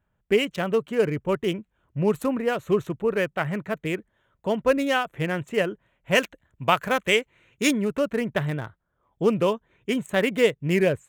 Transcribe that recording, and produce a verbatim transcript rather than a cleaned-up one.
ᱯᱮᱼᱪᱟᱸᱫᱚᱠᱤᱭᱟᱹ ᱨᱤᱯᱳᱨᱴᱤᱝ ᱢᱩᱨᱥᱩᱢ ᱨᱮᱭᱟᱜ ᱥᱩᱨᱥᱩᱯᱩᱨ ᱨᱮ ᱛᱟᱦᱮᱱ ᱠᱷᱟᱹᱛᱤᱨ ᱠᱳᱢᱯᱟᱱᱤᱭᱟᱜ ᱯᱷᱟᱭᱱᱟᱱᱥᱤᱭᱟᱞ ᱦᱮᱞᱛᱷ ᱵᱟᱠᱷᱨᱟᱛᱮ ᱤᱧ ᱧᱩᱛᱟᱹᱛ ᱨᱤᱧ ᱛᱟᱦᱮᱱᱟ ᱩᱱᱫᱚ ᱤᱧ ᱥᱟᱹᱨᱤᱜᱮ ᱱᱤᱨᱟᱹᱥ ᱾